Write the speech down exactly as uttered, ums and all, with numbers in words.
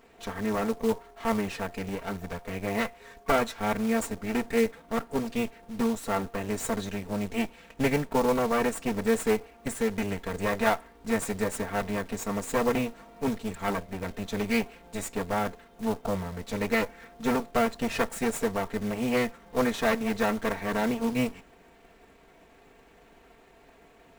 चाहने वालों को हमेशा के लिए अलविदा कह गए हैं। ताज हार्निया से पीड़ित थे और उनकी दो साल पहले सर्जरी होनी थी, लेकिन कोरोना वायरस की वजह से इसे डिले कर दिया गया। जैसे जैसे हार्निया की समस्या बढ़ी, उनकी हालत बिगड़ती चली गई, जिसके बाद वो कोमा में चले गए। जो लोग ताज की शख्सियत से वाकिफ नहीं है, उन्हें शायद ये जानकर हैरानी होगी